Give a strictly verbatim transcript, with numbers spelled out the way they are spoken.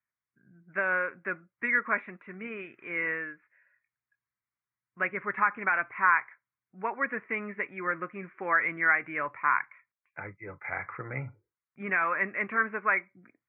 the the bigger question to me is, like, if we're talking about a pack, what were the things that you were looking for in your ideal pack? Ideal pack for me? You know, in, in terms of, like,